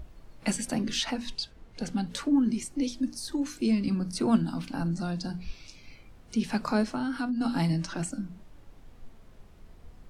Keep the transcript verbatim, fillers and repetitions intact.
Es ist ein Geschäft, das man tunlichst nicht mit zu vielen Emotionen aufladen sollte. Die Verkäufer haben nur ein Interesse: